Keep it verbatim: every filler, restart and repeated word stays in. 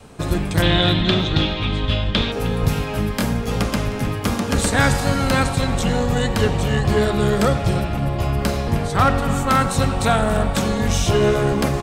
The tangerine. This has to last until we get together again. It's hard to find some time to share.